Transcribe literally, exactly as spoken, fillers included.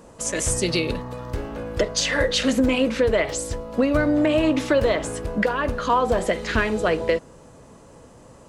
us to do. The church was made for this. We were made for this. God calls us at times like this